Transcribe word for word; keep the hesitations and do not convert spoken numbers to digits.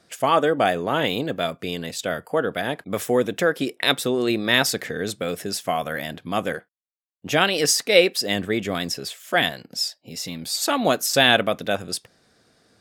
father by lying about being a star quarterback before the turkey absolutely massacres both his father and mother. Johnny escapes and rejoins his friends. He seems somewhat sad about the death of his